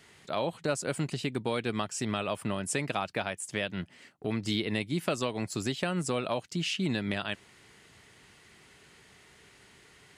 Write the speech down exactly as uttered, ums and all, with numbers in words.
Auch das öffentliche Gebäude maximal auf neunzehn Grad geheizt werden. Um die Energieversorgung zu sichern, soll auch die Schiene mehr ein